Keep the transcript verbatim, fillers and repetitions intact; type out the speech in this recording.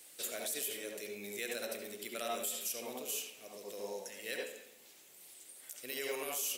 Ευχαριστήσω για την ιδιαίτερα τιμητική παράδοση του σώματος από το ΕΙΕΠ. Είναι γεγονός